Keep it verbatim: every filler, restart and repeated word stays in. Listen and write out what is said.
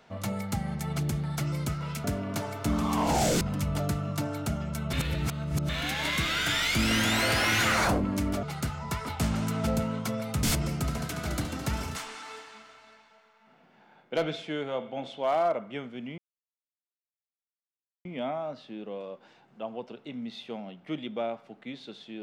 Mesdames, Messieurs, bonsoir, bienvenue hein, sur, euh, dans votre émission Joliba Focus sur